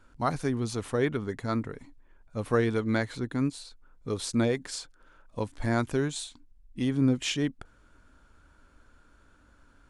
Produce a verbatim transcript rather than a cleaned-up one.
Martha was afraid of the country, afraid of Mexicans, of snakes, of panthers, even of sheep.